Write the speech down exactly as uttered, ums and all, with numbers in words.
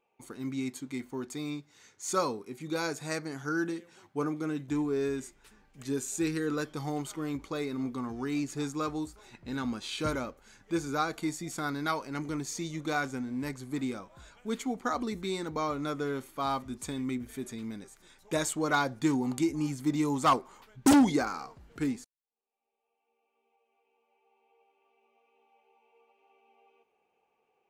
for N B A two K fourteen. So if you guys haven't heard it, what I'm gonna do is just sit here, let the home screen play, and I'm gonna raise his levels, and I'm gonna shut up. This is I K C signing out, and I'm gonna see you guys in the next video, which will probably be in about another five to ten, maybe fifteen minutes. That's what I do. I'm getting these videos out. Booyah! Peace.